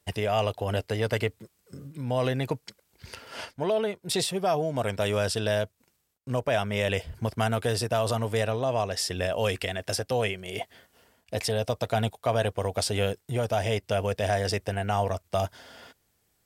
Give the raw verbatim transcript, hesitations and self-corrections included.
heti alkuun, että jotenkin mulla oli, niinku, mulla oli siis hyvä huumorintaju ja silleen nopea mieli, mutta mä en oikein sitä osannut viedä lavalle silleen oikein, että se toimii. Että silleen totta kai niinku kaveriporukassa jo, joitain heittoja voi tehdä ja sitten ne naurattaa.